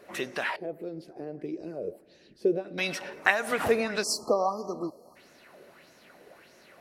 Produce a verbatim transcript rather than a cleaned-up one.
the heavens and the earth. So that means everything in the sky that we